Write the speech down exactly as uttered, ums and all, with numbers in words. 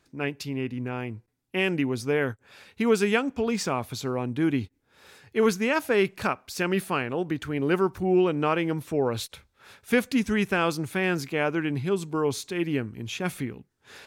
nineteen eighty-nine. Andy was there. He was a young police officer on duty. It was the F A Cup semi-final between Liverpool and Nottingham Forest. fifty-three thousand fans gathered in Hillsborough Stadium in Sheffield.